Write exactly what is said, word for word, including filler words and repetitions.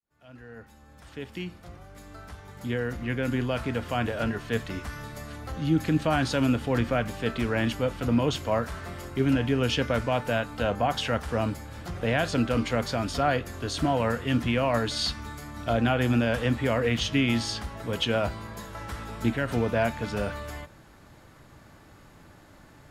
Under fifty, you're you're going to be lucky to find it under fifty. You can find some in the forty-five to fifty range, but for the most part, even the dealership I bought that uh, box truck from, they had some dump trucks on site, the smaller M P Rs, uh, not even the M P R H Ds, which uh, be careful with that because uh,